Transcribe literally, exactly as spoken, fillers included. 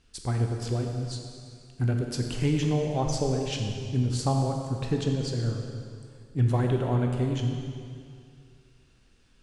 in spite of its lightness, and of its occasional oscillation in the somewhat vertiginous air, invited on occasion.